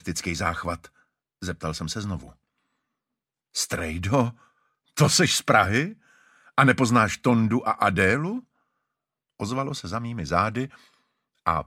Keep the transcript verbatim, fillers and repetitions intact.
Epileptický záchvat? Zeptal jsem se znovu. Strejdo, to seš z Prahy? A nepoznáš Tondu a Adélu? Ozvalo se za mými zády a